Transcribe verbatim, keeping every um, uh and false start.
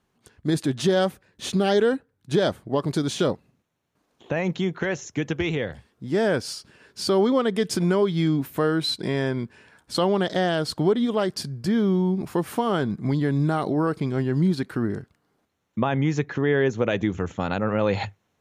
Mister Jeff Schneider. Jeff, welcome to the show. Thank you, Chris. Good to be here. Yes. So we want to get to know you first. And so I want to ask, what do you like to do for fun when you're not working on your music career? My music career is what I do for fun. I don't really